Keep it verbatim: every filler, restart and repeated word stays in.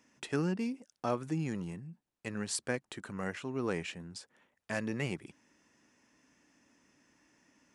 Utility of the Union in respect to commercial relations and a navy.